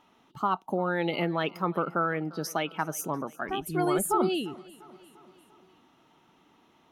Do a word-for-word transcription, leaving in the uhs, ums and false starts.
popcorn and like comfort her and just like have a slumber party. That's really sweet.